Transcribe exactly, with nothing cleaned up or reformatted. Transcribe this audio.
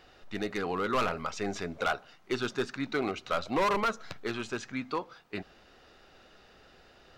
tiene que devolverlo al almacén central. Eso está escrito en nuestras normas, eso está escrito en